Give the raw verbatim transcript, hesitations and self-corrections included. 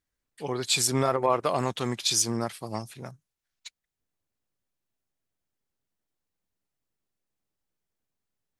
Orada çizimler vardı, anatomik çizimler falan filan.